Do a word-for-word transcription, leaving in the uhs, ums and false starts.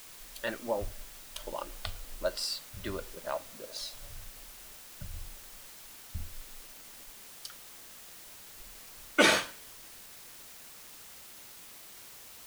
And, well, hold on. Let's do it without this.